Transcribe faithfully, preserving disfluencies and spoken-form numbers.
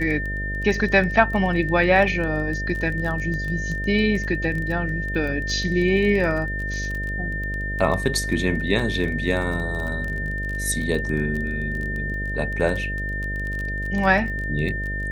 qu'est-ce que tu aimes faire pendant les voyages? euh, Est-ce que tu aimes bien juste visiter? Est-ce que tu aimes bien juste euh, chiller? euh, Alors, en fait, ce que j'aime bien, j'aime bien s'il y a de la plage, Ouais.